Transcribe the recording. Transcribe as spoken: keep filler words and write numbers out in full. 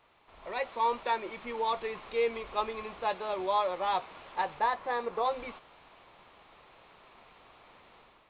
Alright, sometimes if you water is coming coming inside the water raft, at that time don't be